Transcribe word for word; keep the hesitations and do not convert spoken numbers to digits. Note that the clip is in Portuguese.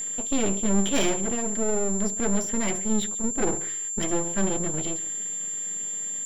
que é, que é um quebra do, dos promocionais que a gente comprou. Mas eu falei, não, a gente